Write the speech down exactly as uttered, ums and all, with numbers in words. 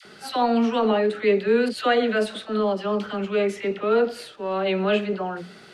Soit on joue à Mario tous les deux, soit il va sur son ordi en train de jouer avec ses potes, soit et moi je vais dans le